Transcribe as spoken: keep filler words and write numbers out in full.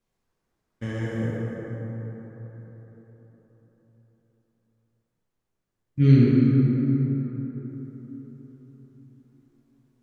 えー、うん。